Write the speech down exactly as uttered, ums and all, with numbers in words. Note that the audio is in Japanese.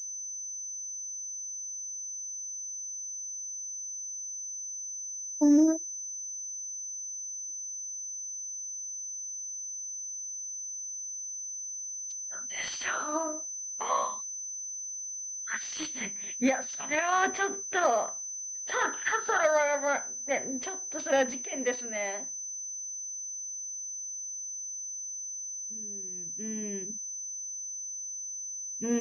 うん。でしょう。もう、マジで。いや、それはちょっと、た、た、それはやばい。ね、ちょっとそれは事件ですね。うん、うん、うん。